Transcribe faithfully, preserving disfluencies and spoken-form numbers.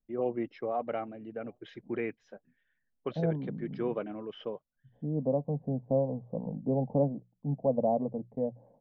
Jovic o Abraham gli danno più sicurezza, forse perché è più Ehm, giovane, non lo so. sì, però come Senseo non so, non- devo ancora inquadrarlo perché